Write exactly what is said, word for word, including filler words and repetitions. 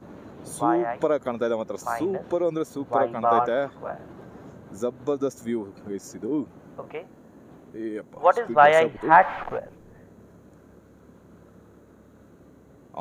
Super ಆಗಿ ಕಾಣ್ತಾ ಇದೆ ಮಾತ್ರ, ಸೂಪರ್ ಅಂದ್ರೆ ಸೂಪರ್ ಆಗಿ ಕಾಣ್ತಾ ಇದೆ. ಜಬರ್ದಸ್ತ್ ವ್ಯೂ ಗೈಸ್ ಇದು. Okay, what is y I hat square?